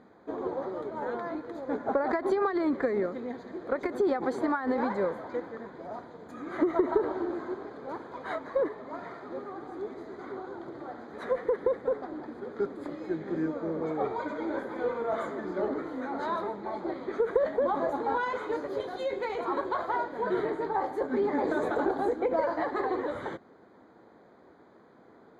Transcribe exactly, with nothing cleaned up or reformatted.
Прокати маленько ее. Прокати, я поснимаю на видео. Мама, снимай, что-то хихикает. Называется приехать.